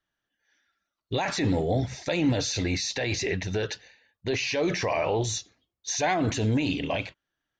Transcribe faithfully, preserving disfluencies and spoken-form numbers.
Lattimore famously stated that "the show trials sound to me like